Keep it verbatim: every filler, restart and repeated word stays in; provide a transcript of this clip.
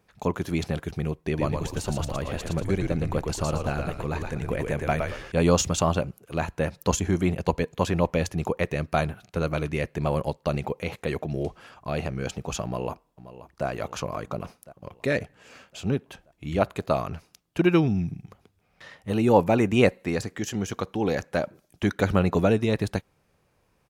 kolmekymmentäviisi neljäkymmentä minuuttia vaan niin sitä samasta aiheesta. Mä yritän, niin kuin, että saada tämä niin lähteä niin eteenpäin. Ja jos mä saan se lähteä tosi hyvin ja topi, tosi nopeasti niin eteenpäin tätä välidieettiä, mä voin ottaa niin ehkä joku muu aihe myös niin samalla, samalla tämän jakson aikana. Okei, so nyt jatketaan. Tududum. Eli joo, välidieetti ja se kysymys, joka tuli, että tykkääkö mä niin välidietistä,